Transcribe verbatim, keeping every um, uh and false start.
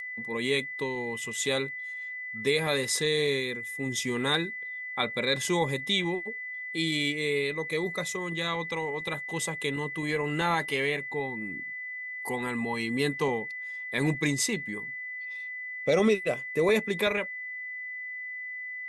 proyecto social deja de ser funcional al perder su objetivo y eh, lo que busca son ya otro- otras cosas que no tuvieron nada que ver con, con el movimiento en un principio. Pero mira, te voy a explicar